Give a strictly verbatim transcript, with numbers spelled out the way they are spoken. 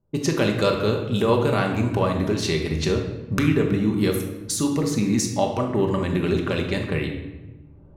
മികച്ച കളിക്കാർക്ക് ലോക റാങ്കിംഗ് പോയിന്റുകൾ ശേഖരിച്ച് B W F super series open ടൂർണമെന്റുകളിൽ കളിക്കാൻ കഴിയും.